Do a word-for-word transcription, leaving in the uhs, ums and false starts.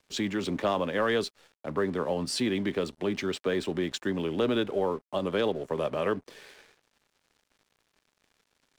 procedures in common areas and bring their own seating because bleacher space will be extremely limited or unavailable for that matter.